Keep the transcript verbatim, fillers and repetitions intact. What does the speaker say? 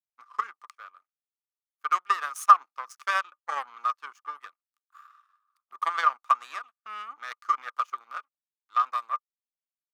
Sju på kvällen. För då blir det en samtalskväll om naturskogen. Då kommer vi ha en panel mm. med kunniga personer, bland annat